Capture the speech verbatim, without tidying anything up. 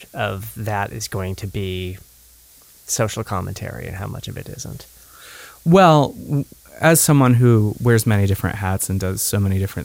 of that is going to be social commentary and how much of it isn't? Well, as someone who wears many different hats and does so many different